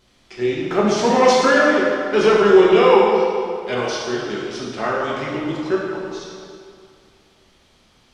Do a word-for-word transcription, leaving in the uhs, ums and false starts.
Cane comes from Australia, as everyone knows, and Australia is entirely peopled with criminals.